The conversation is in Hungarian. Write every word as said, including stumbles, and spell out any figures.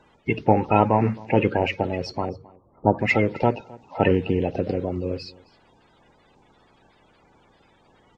Itt pompában, ragyogásban élsz majd, megmosolyogtat, ha régi életedre gondolsz.